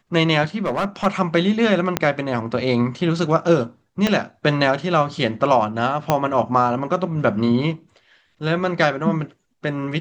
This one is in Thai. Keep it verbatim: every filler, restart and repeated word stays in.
ในแนวที่แบบว่าพอทำไปเรื่อยๆแล้วมันกลายเป็นแนวของตัวเองที่รู้สึกว่าเออนี่แหละเป็นแนวที่เราเขียนตลอดนะพอมันออกมาแล้วมันก็ต้องเป็นแบบนี้แล้วมันกลายเป็นว่ามันเป็นวิ